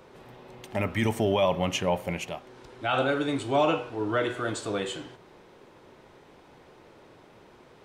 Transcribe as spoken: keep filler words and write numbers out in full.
and a beautiful weld once you're all finished up. Now that everything's welded, we're ready for installation.